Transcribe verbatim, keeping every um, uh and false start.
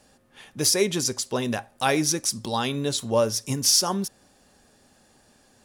The sages explain that Isaac's blindness was, in some